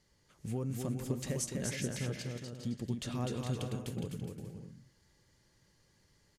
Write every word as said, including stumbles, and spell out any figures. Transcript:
wurden von Protesten erschüttert, die brutal unterdrückt wurden.